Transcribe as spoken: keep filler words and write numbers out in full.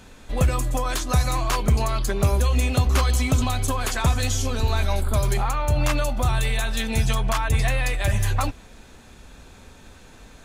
With a Porsche like I'm Obi-Wan Kenobi. Don't need no cord to use my torch. I've been shooting like I'm Kobe. I don't need nobody, I just need your body. Hey, hey, hey. I'm